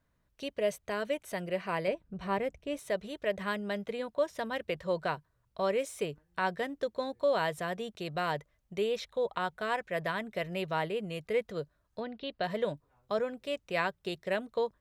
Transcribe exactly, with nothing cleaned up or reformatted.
कि प्रस्तावित संग्रहालय भारत के सभी प्रधानमंत्रियों को समर्पित होगा और इससे आगंतुकों को आजादी के बाद देश को आकार प्रदान करने वाले नेतृत्व, उनकी पहलों और उनके त्याग के क्रम को